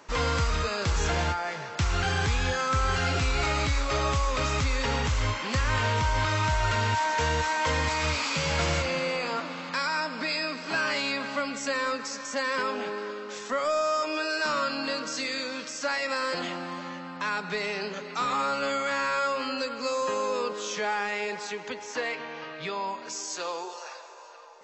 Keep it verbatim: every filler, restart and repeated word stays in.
Town to town, from London to Taiwan, I've been all around the globe trying to protect your soul.